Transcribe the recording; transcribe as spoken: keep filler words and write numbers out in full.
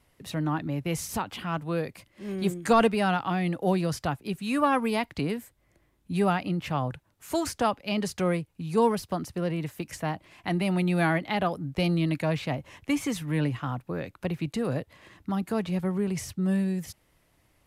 It's a nightmare. They're such hard work. Mm. You've got to be able to own all your stuff. If you are reactive, you are in child. Full stop, end of story, your responsibility to fix that. And then when you are an adult, then you negotiate. This is really hard work. But if you do it, my God, you have a really smooth